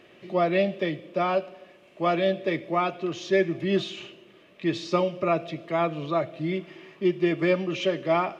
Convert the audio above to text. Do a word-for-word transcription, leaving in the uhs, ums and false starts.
quarenta e quatro serviços que são praticados aqui e devemos chegar